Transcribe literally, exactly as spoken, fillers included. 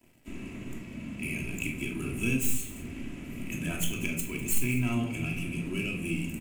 And I can get rid of this, and that's what that's going to say now, and I can get rid of the